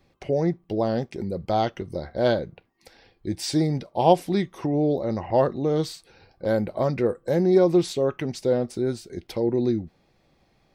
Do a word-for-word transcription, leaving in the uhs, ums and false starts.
point blank in the back of the head. It seemed awfully cruel and heartless, and under any other circumstances, it totally